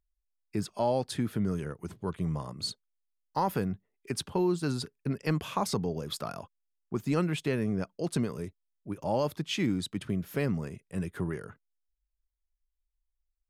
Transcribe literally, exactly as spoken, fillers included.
is all too familiar with working moms. Often, it's posed as an impossible lifestyle, with the understanding that ultimately, we all have to choose between family and a career.